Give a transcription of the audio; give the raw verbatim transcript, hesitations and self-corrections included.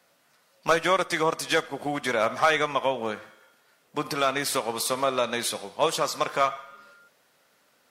majority-ga horta jeebku kugu jira maxaa iga maqan way Puntland ay soo qabo Somaliland ay soo qabo hawshaas marka